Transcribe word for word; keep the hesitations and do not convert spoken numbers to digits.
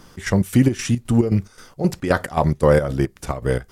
ich schon viele Skitouren und Bergabenteuer erlebt habe.